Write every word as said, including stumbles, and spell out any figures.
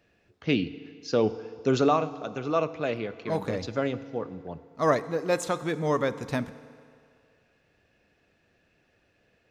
P. So there's a lot of uh, there's a lot of play here, Kieran. Okay. It's a very important one. All right. Let's talk a bit more about the temp.